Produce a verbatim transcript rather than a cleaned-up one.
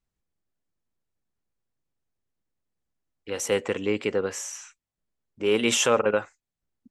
يا ساتر، ليه كده بس؟ دي ايه، ليه الشر ده؟